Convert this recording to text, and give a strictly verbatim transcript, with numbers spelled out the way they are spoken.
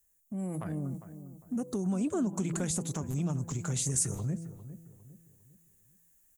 はい。だと、まあ今の繰り返しだと多分今の繰り返しですよね。